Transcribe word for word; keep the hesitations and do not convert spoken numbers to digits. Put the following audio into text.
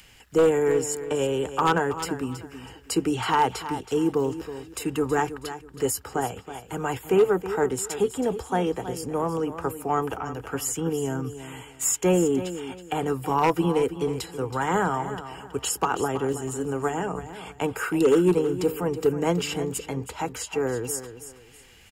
There's a honor to be to be had to be able to direct this play. And my favorite part is taking a play that is normally performed on the proscenium stage and evolving it into the round, which Spotlighters is in the round, and creating different dimensions and textures